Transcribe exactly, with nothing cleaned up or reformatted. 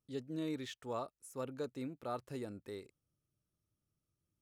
ಯಜ್ಞೈರಿಷ್ಟ್ವಾ ಸ್ವರ್ಗತಿಂ ಪ್ರಾರ್ಥಯಂತೆ।